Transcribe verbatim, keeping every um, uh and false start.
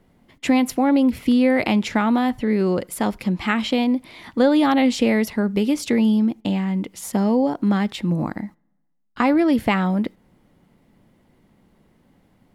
Transforming fear and trauma through self-compassion, Liliana shares her biggest dream and so much more. I really found